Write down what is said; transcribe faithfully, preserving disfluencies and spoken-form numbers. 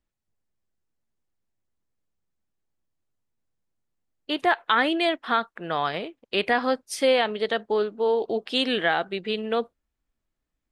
এটা আইনের ফাঁক নয়। এটা হচ্ছে, আমি যেটা বলবো, উকিলরা বিভিন্ন